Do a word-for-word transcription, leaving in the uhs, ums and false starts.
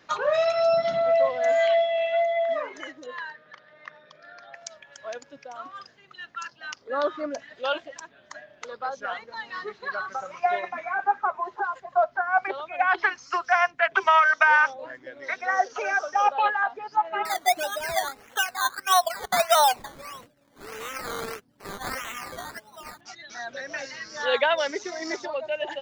אוהבת אותם. לא הולכים לבד. היה בחמוצה כתוצאה מפגיעה של סטודנט אתמול בה. בגלל שהיא עמדה פה להגיד לכם את הדברים שאנחנו אומרים היום. לגמרי, אם מישהו רוצה לשחק.